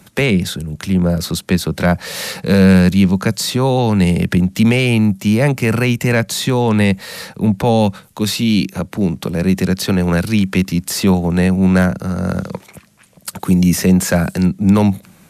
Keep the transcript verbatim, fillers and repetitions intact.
sospeso, in un clima sospeso tra eh, rievocazione, pentimenti e anche reiterazione, un po' così, appunto, la reiterazione è una ripetizione, una uh, quindi senza non